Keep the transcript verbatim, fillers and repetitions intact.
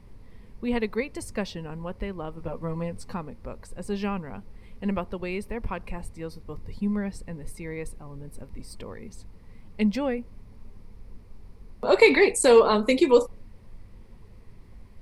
We had a great discussion on what they love about romance comic books as a genre, and about the ways their podcast deals with both the humorous and the serious elements of these stories. Enjoy! Okay, great. So um, thank you both